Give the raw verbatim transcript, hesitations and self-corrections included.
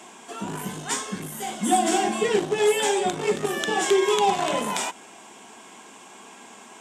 Yo, let's get real, make some fucking noise!